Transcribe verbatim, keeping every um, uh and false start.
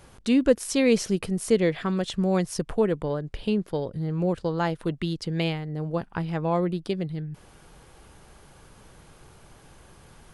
Do but seriously consider how much more insupportable and painful an immortal life would be to man than what I have already given him.